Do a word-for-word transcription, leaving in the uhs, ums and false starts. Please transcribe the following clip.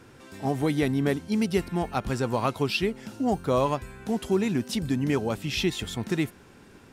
envoyer un email immédiatement après avoir accroché ou encore contrôler le type de numéro affiché sur son téléphone.